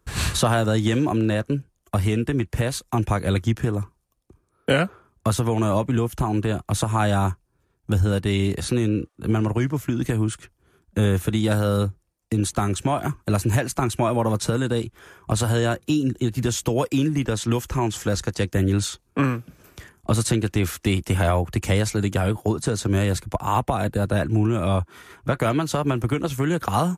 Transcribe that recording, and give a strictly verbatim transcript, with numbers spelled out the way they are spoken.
så har jeg været hjemme om natten og hente mit pas og en pakke allergipiller. Ja. Og så vågner jeg op i lufthavnen der, og så har jeg, hvad hedder det, sådan en, man måtte ryge på flyet, kan jeg huske. Øh, fordi jeg havde en stang smøger, eller sådan en halv stang smøger, hvor der var taget lidt af. Og så havde jeg en af de der store en liters lufthavnsflasker Jack Daniels. Mm. Og så tænkte jeg, det, det, det, har jeg jo, det kan jeg slet ikke. Jeg har jo ikke råd til at tage med. Jeg skal på arbejde, og der er alt muligt. Og hvad gør man så? Man begynder selvfølgelig at græde.